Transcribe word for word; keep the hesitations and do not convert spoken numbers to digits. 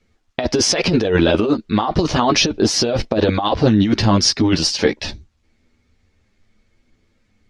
At the secondary level, Marple Township is served by the Marple Newtown School District.